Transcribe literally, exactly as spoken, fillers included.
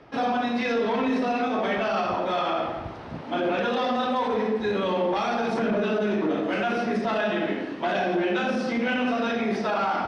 సంబంధించి లోన్ ఇస్తారని ఒక బయట ఒక మరి ప్రజల్లో అందరిలో బాగా తెలిసిన ప్రజలందరికీ కూడా వెండర్స్కి ఇస్తారని చెప్పి మరి వెండర్స్ స్ట్రీట్ వెండర్స్ అందరికీ ఇస్తారా?